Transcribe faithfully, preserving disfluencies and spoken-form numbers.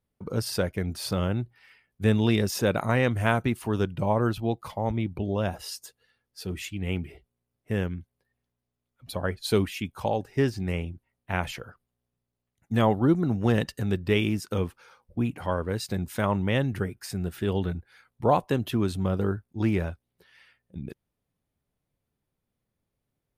a second son. Then Leah said, I am happy, for the daughters will call me blessed. So she named him, I'm sorry, so she called his name Asher. Now Reuben went in the days of wheat harvest and found mandrakes in the field and brought them to his mother Leah. And